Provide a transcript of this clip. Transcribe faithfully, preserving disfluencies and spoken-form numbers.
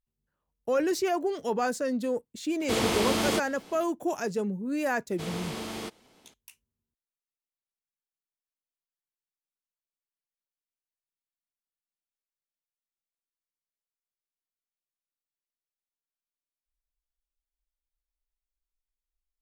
Olusegun Obasanjo shi ne shugaban ƙasa na farko a Jamhuriya ta biyu.